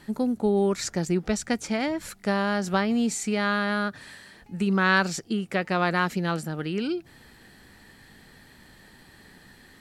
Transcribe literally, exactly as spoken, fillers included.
Un concurs que es diu Pesca Chef, que es va iniciar dimarts i que acabarà a finals d'abril.